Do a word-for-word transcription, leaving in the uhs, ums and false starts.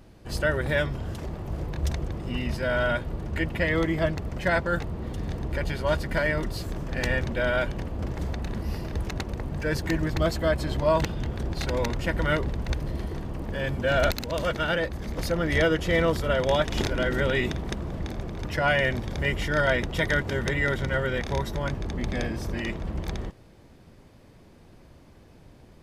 Start with him. He's a good coyote hunt trapper, catches lots of coyotes, and uh, does good with muskrats as well. So check him out. And uh, while I'm at it, some of the other channels that I watch that I really try and make sure I check out their videos whenever they post one, because they